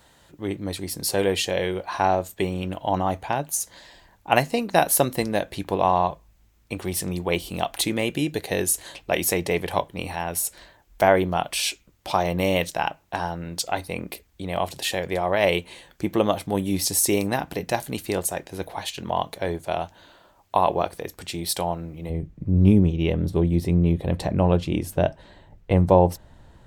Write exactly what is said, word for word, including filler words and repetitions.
re- most recent solo show have been on iPads. And I think that's something that people are increasingly waking up to, maybe, because, like you say, David Hockney has very much pioneered that. And I think, you know, after the show at the R A, people are much more used to seeing that, but it definitely feels like there's a question mark over artwork that is produced on, you know, new mediums or using new kind of technologies that involve